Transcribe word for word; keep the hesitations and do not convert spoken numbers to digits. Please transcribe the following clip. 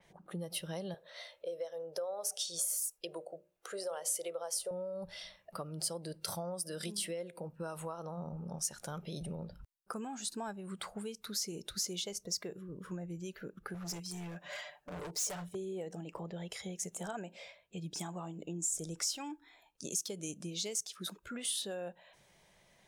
beaucoup plus naturelle, et vers une danse qui est beaucoup plus dans la célébration, comme une sorte de transe, de rituel qu'on peut avoir dans, dans certains pays du monde. Comment justement avez-vous trouvé tous ces, tous ces gestes ? Parce que vous, vous m'avez dit que, que vous aviez euh, observé dans les cours de récré, et cetera. Mais il y a dû bien avoir une, une sélection. Est-ce qu'il y a des, des gestes qui vous ont plus... Euh,